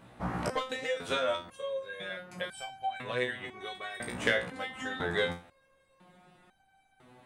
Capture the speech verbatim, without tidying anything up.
put the heads up so that at some point later you can go back and check to make sure they're good.